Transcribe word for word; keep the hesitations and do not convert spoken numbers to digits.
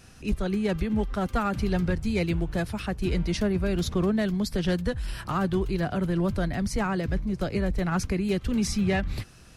إيطالية بمقاطعة لمبردية لمكافحة انتشار فيروس كورونا المستجد عادوا إلى أرض الوطن أمس على متن طائرة عسكرية تونسية.